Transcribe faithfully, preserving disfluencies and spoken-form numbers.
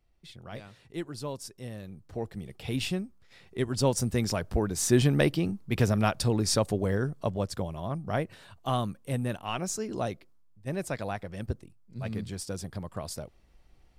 right? Yeah. It results in poor communication. It results in things like poor decision making because I'm not totally self-aware of what's going on, right? Um, and then honestly, like then it's like a lack of empathy. Mm-hmm. Like it just doesn't come across that